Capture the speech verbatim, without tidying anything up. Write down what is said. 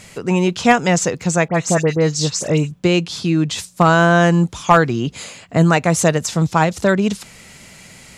And you can't miss it because, like I said, it is just a big, huge, fun party. And like I said, it's from five thirty to